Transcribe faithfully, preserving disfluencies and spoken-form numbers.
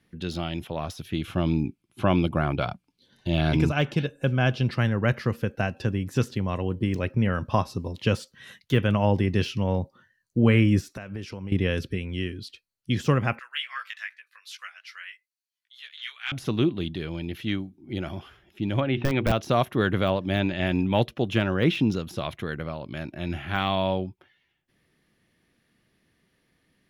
design philosophy from from the ground up. And because I could imagine trying to retrofit that to the existing model would be like near impossible, just given all the additional ways that visual media is being used. You sort of have to re-architect it from scratch, right? You, you absolutely do. And if you, you know, if you know anything about software development and multiple generations of software development and how